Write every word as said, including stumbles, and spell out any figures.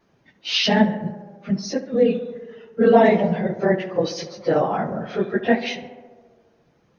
Shannon principally relied on her vertical citadel armor for protection.